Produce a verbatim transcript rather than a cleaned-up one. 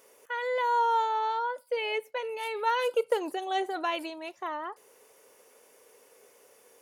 ฮัลโหลซิสเป็นไงบ้างคิดถึงจังเลยสบายดีไหมคะ